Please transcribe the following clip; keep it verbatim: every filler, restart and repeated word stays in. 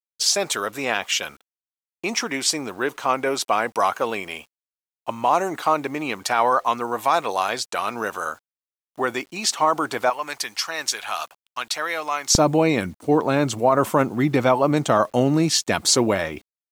center of the action. Introducing the Riv Condos by Broccolini, a modern condominium tower on the revitalized Don River, where the East Harbor Development and Transit Hub, Ontario Line Subway, and Portland's waterfront redevelopment are only steps away.